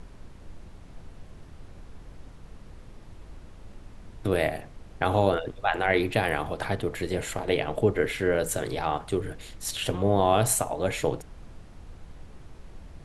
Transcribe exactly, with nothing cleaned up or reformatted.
对，然后你往那儿一站，然后他就直接刷脸，或者是怎样，就是什么扫个手